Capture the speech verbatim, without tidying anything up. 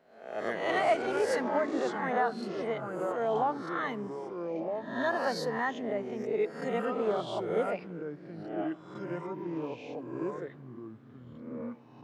I think it's important to point out that for a long time, none of us imagined, I think, that it could ever be a, a living.